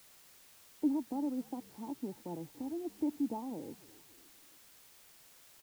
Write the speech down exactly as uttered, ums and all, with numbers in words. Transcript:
We had buttery soft cashmere sweaters starting at fifty dollars.